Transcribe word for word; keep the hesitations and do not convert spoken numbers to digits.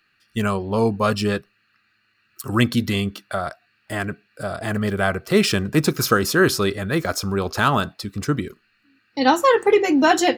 you know, low budget, rinky dink, uh, and uh, animated adaptation, they took this very seriously and they got some real talent to contribute. It also had a pretty big budget